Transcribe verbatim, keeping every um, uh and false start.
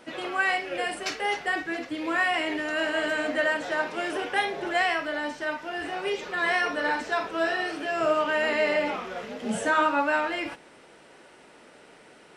Petit moine, c'était un petit moine de la Chartreuse, au l'air de la Chartreuse, oui, dans l'air de la Chartreuse dorée, qui s'en va voir les